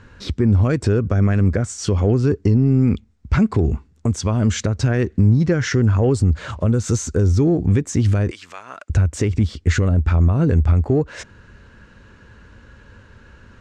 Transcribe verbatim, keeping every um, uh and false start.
Ich bin heute bei meinem Gast zu Hause in Pankow. Und zwar im Stadtteil Niederschönhausen. Und es ist äh, so witzig, weil ich war tatsächlich schon ein paar Mal in Pankow.